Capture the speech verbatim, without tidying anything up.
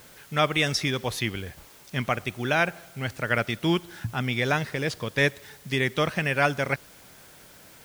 no habrían sido posibles. En particular, nuestra gratitud a Miguel Ángel Escotet, director general de